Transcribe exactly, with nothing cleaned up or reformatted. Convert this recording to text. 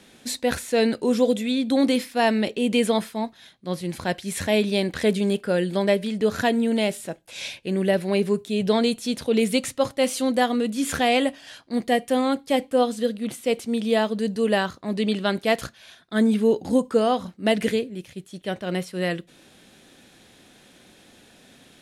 douze personnes aujourd'hui, dont des femmes et des enfants, dans une frappe israélienne près d'une école dans la ville de Khan Younes. Et nous l'avons évoqué dans les titres, les exportations d'armes d'Israël ont atteint quatorze virgule sept milliards de dollars en deux mille vingt-quatre, un niveau record malgré les critiques internationales.